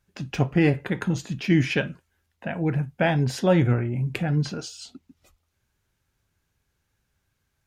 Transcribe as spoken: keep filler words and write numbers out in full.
the Topeka Constitution that would have banned slavery in Kansas.